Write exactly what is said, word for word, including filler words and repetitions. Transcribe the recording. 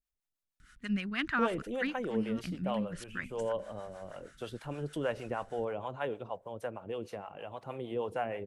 Then they went off 对，with 因为 great 他有 greeting 联 and 系到 meeting 了， with 就是 springs. 说，呃，就是他们是住在新加坡，然后他有一个好朋友在马六甲，然后他们也有在